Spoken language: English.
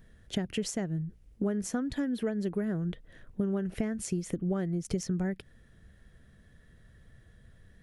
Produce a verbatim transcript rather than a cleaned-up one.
Chapter seven. One sometimes runs aground when one fancies that one is disembarking.